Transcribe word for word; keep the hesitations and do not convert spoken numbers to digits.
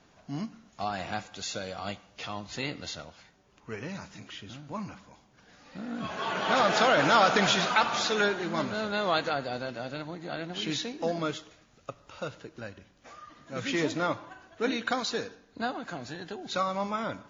Hmm? I have to say I can't see it myself. Really? I think she's oh. wonderful. Oh. No, I'm sorry. No, I think she's absolutely wonderful. No, no, I, I, I, I don't know what you, I don't know what you see. She's almost a perfect lady. No, she is, no. Really, you can't see it? No, I can't see it at all. So I'm on my own.